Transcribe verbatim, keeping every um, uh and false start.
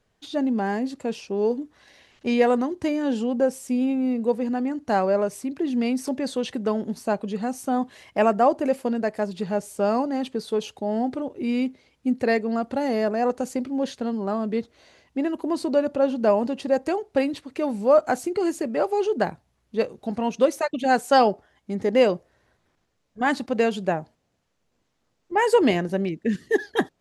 de animais, de cachorro, e ela não tem ajuda assim governamental. Ela simplesmente são pessoas que dão um saco de ração. Ela dá o telefone da casa de ração, né? As pessoas compram e entregam lá para ela. Ela tá sempre mostrando lá um ambiente. Menino, como eu sou doida para ajudar. Ontem eu tirei até um print porque eu vou, assim que eu receber, eu vou ajudar. Já- comprar uns dois sacos de ração, entendeu? Mas para poder ajudar. Mais ou menos, amiga.